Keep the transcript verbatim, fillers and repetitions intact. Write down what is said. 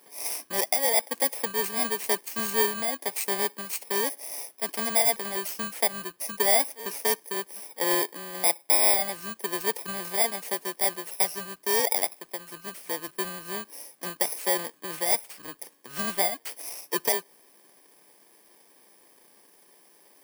Mais elle, elle a peut-être besoin de cet isolement pour se reconstruire. Quand on est malade, on a aussi une forme de pudeur qui fait qu'on euh, n'a pas envie que les autres nous voient dans cet état de fragilité, alors que comme je dis, vous avez connu vous une personne ouverte, donc vivante, et qu'elle